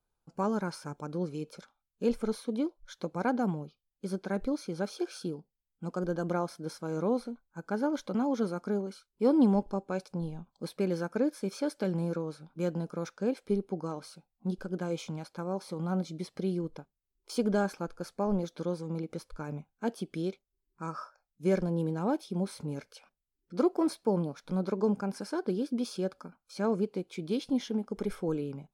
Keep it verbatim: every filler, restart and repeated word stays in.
Упала роса, подул ветер. Эльф рассудил, что пора домой, и заторопился изо всех сил. Но когда добрался до своей розы, оказалось, что она уже закрылась, и он не мог попасть в нее. Успели закрыться и все остальные розы. Бедный крошка-эльф перепугался. Никогда еще не оставался он на ночь без приюта. Всегда сладко спал между розовыми лепестками. А теперь... Ах, верно, не миновать ему смерти. Вдруг он вспомнил, что на другом конце сада есть беседка, вся увитая чудеснейшими каприфолиями.